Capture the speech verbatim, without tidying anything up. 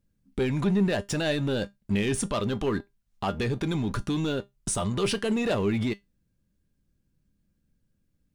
പെൺകുഞ്ഞിന്റെ അച്ഛനായെന്ന് nurse പറഞ്ഞപ്പോൾ അദ്ദേഹത്തിന്റെ മുഖത്തുനിന്ന് സന്തോഷക്കണ്ണീരാ ഒഴുകിയെ.